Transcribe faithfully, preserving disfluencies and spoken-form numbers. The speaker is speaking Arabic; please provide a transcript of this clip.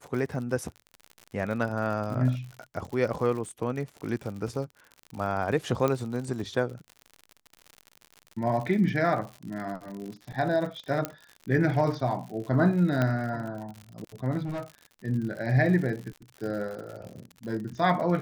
في كلية هندسة. يعني انا ماشي. اخويا اخويا الوسطاني في كلية هندسة، ما عرفش خالص انه ينزل يشتغل. ما هو اكيد مش هيعرف، ما واستحاله يعرف يشتغل، لان الحوار صعب. وكمان آه، وكمان اسمه ده، الاهالي بقت بت آه، بقت بتصعب قوي